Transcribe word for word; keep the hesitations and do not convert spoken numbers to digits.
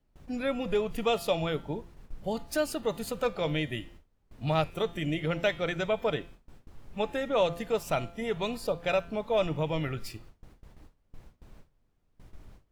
रे मु देउथिबा समय को पचास प्रतिशत कमे दे मात्र तीन घंटा करदेबा परे मते एबे अधिक शांति एवं सकारात्मक अनुभव मिलुछि।